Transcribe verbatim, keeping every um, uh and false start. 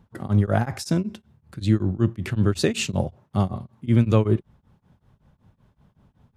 on your accent because you would be conversational, uh, even though it